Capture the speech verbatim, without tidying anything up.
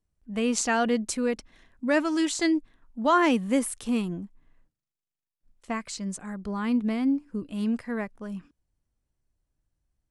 They shouted to it, "Revolution, why this king?" Factions are blind men who aim correctly.